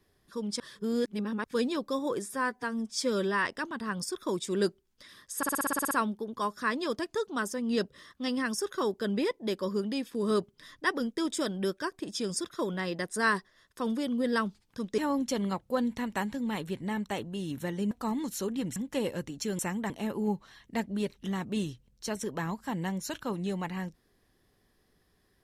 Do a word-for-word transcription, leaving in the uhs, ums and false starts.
không với nhiều cơ hội gia tăng trở lại các mặt hàng xuất khẩu chủ lực. Song cũng có khá nhiều thách thức mà doanh nghiệp, ngành hàng xuất khẩu cần biết để có hướng đi phù hợp, đáp ứng tiêu chuẩn được các thị trường xuất khẩu này đặt ra. Phóng viên Nguyên Long thông tin. Theo ông Trần Ngọc Quân, tham tán thương mại Việt Nam tại Bỉ và Liên có một số điểm đáng kể ở thị trường sáng đẳng e u, đặc biệt là Bỉ, cho dự báo khả năng xuất khẩu nhiều mặt hàng